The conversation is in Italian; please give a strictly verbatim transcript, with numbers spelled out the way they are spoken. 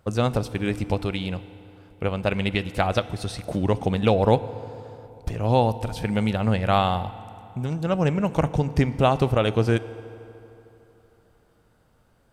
Potevano trasferire tipo a Torino, volevo andarmene via di casa, questo sicuro, come loro, però trasferirmi a Milano era... non, non l'avevo nemmeno ancora contemplato fra le cose